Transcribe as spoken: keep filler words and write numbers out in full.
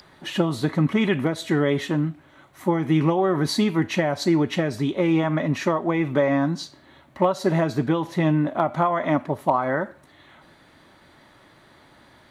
shows the completed restoration for the lower receiver chassis, which has the A M and shortwave bands, plus it has the built-in uh, power amplifier.